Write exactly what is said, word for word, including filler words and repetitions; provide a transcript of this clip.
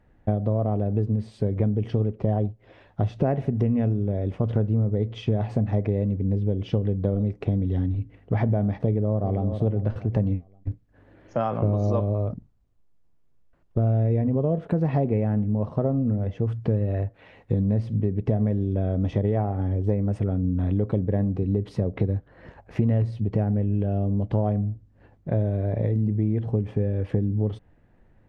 ادور على بيزنس جنب الشغل بتاعي. عشان تعرف الدنيا ال- الفترة دي ما بقتش احسن حاجة يعني بالنسبة للشغل الدوامي الكامل، يعني الواحد بقى محتاج يدور على مصادر دخل تانية. ف... فعلا بالظبط. ف يعني بدور في كذا حاجة. يعني مؤخرا شفت آه، الناس ب- بتعمل آه، مشاريع زي مثلا لوكال براند اللبس او كده. في ناس بتعمل آه، مطاعم. آه، اللي بيدخل في في البورصة